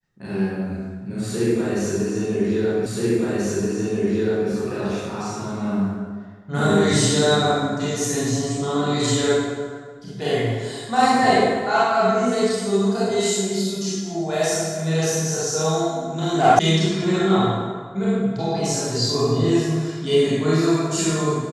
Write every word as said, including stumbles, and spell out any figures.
Não sei, parece às vezes a energia da, não sei, parece às vezes a energia da pessoa que ela te passa não é uma, não é uma energia interessante, né? Tipo, não é uma energia que pega. Mas, velho, a, a brisa é que eu nunca deixo isso, tipo, essa primeira sensação mandar. Tento primeiro, não. Primeiro vou conhecer a pessoa mesmo, e aí depois eu tiro